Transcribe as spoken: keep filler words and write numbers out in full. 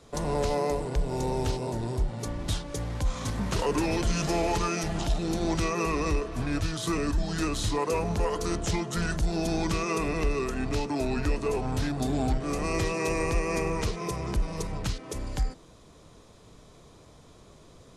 دارو دیوانه این خونه میریزه روی سرم بعد تو دیوونه اینا رو یادم میمونه